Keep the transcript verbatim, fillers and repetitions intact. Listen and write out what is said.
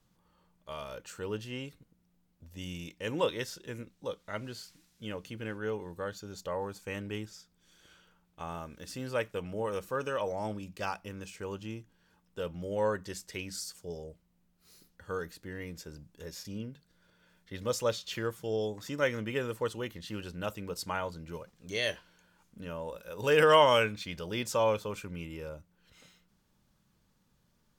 uh, trilogy. The and look, it's and look, I'm just you know keeping it real with regards to the Star Wars fan base. Um, it seems like the more the further along we got in this trilogy, the more distasteful her experience has has seemed. She's much less cheerful. It seemed like in the beginning of The Force Awakens, she was just nothing but smiles and joy. Yeah. You know, later on, she deletes all her social media.